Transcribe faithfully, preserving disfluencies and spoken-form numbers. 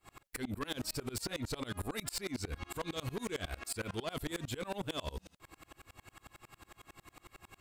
Congrats to the Saints on a great season from the Houdatts at Lafayette General Health.